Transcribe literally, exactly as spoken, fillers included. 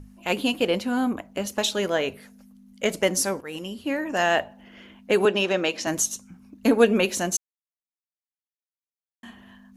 I can't get into them, especially like it's been so rainy here that it wouldn't even make sense. It wouldn't make sense.